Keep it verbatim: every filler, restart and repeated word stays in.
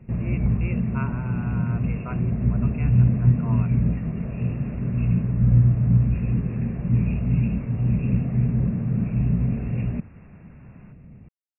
นี่นี่อ่าตอนนี้ผมว่าต้องแก้สถานการณ์ก่อน